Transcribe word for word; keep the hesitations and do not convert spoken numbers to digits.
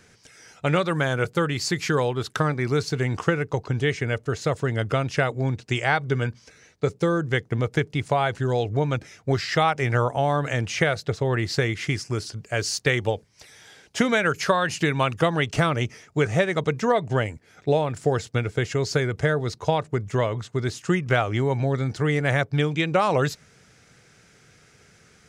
Another man, a thirty-six-year-old, is currently listed in critical condition after suffering a gunshot wound to the abdomen. The third victim, a fifty-five-year-old woman, was shot in her arm and chest. Authorities say she's listed as stable. Two men are charged in Montgomery County with heading up a drug ring. Law enforcement officials say the pair was caught with drugs with a street value of more than three point five million dollars.